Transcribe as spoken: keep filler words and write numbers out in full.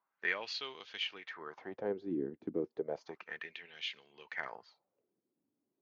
They also officially tour three times a year to both domestic and international locales.